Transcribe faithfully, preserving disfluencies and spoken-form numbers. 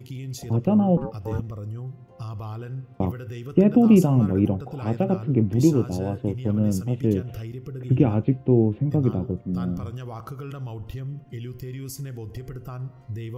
과자 나오다가 깨돌이랑 뭐 이런 과자 같은 게 무료로 나와서 저는 사실 그게 아직도 생각이 나거든요.